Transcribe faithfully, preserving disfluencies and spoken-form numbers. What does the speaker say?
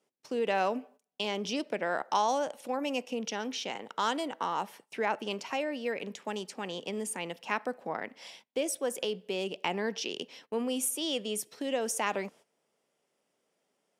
Pluto, and Jupiter all forming a conjunction on and off throughout the entire year in twenty twenty in the sign of Capricorn. This was a big energy. When we see these Pluto-Saturn